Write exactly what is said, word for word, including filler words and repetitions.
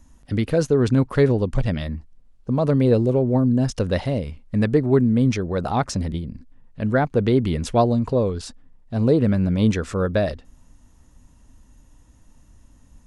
And because there was no cradle to put him in, the mother made a little warm nest of the hay in the big wooden manger where the oxen had eaten, and wrapped the baby in swaddling clothes, and laid him in the manger for a bed.